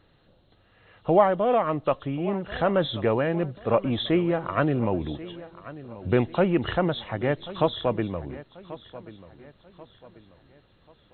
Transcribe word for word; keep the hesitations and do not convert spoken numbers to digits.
هو عبارة عن تقييم خمس جوانب رئيسية عن المولود. بنقيم خمس حاجات خاصة بالمولود.